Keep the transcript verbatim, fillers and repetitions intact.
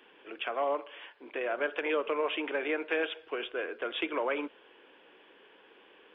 luchador, de haber tenido todos los ingredientes pues de, del siglo veinte.